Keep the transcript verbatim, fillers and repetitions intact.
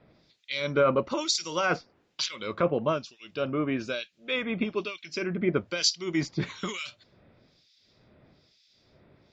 And um, opposed to the last, I don't know, a couple months where we've done movies that maybe people don't consider to be the best movies to uh,